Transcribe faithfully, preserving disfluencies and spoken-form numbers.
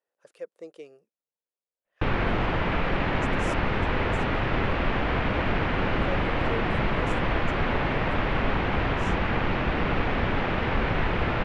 I've kept thinking,